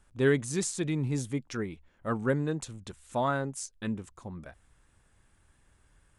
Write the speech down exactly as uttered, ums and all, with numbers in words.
There existed in his victory a remnant of defiance and of combat.